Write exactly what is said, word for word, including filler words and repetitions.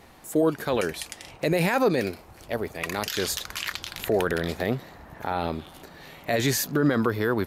Ford colors. And they have them in everything, not just Ford or anything. Um, as you remember here, we've